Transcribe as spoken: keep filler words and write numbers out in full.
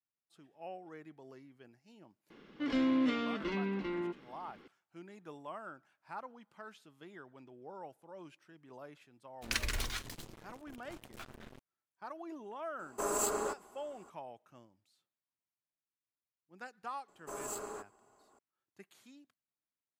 who already believe in Him, who need to learn about the Christian life, who need to learn how do we persevere when the world throws tribulations our way. How do we make it? How do we learn when that phone call comes, when that doctor visit happens, to keep